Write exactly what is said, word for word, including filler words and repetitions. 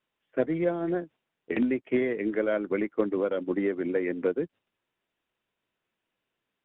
சரியான எண்ணிக்கையை எங்களால் வெளிக்கொண்டு வர முடியவில்லை என்பது